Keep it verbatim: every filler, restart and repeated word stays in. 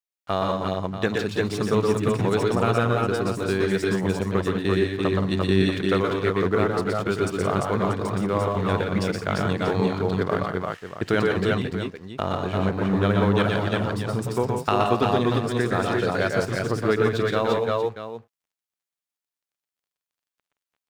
A těm těm jsem byl vždycky mluvit s kamarádem, kde jsem si, jestli jsem pro děti, tam děti připravil jako program, zpracuje testování, spolnou to sníval, měl takový setkání, jako vyvák. Je to jen peník, a že jsme měli hodně náměstnictvo. A byl to byl to skvělý zážitek. Já jsem si fakt dojde čekal.